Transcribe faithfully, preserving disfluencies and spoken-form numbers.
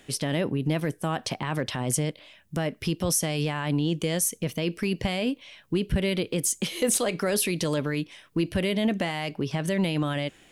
We've done it. We'd never thought to advertise it, but people say, yeah, I need this. If they prepay, we put it, it's it's like grocery delivery. We put it in a bag. We have their name on it.